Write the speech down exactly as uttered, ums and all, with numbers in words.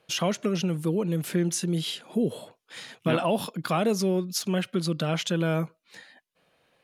schauspielerische Niveau in dem Film ziemlich hoch. Weil ja. auch gerade so zum Beispiel so Darsteller